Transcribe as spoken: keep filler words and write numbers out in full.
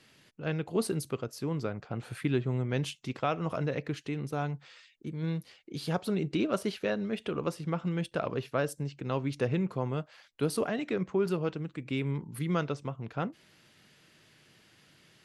eine große Inspiration sein kann für viele junge Menschen, die gerade noch an der Ecke stehen und sagen, ich habe so eine Idee, was ich werden möchte oder was ich machen möchte, aber ich weiß nicht genau, wie ich da hinkomme. Du hast so einige Impulse heute mitgegeben, wie man das machen kann.